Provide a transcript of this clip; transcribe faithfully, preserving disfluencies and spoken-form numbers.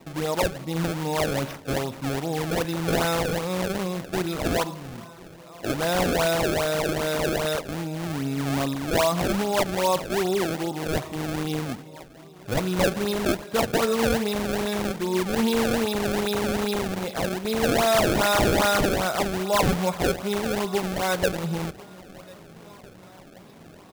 بربهم ويستغفرون لمن في الأرض ألا إن الله هو الغفور الرحيم والذين اتخذوا من دونه أولياء الله حفيظ عليهم